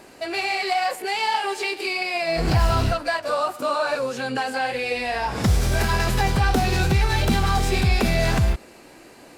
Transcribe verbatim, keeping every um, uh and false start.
Лесные ручейки, для волков готов твой ужин до зари.